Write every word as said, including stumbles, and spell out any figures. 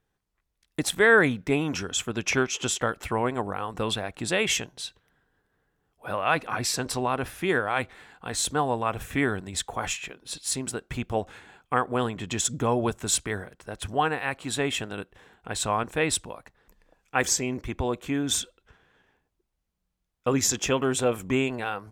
It's very dangerous for the church to start throwing around those accusations. Well, I, I sense a lot of fear. I, I smell a lot of fear in these questions. It seems that people aren't willing to just go with the Spirit. That's one accusation that I saw on Facebook. I've seen people accuse Alisa Childers of being um,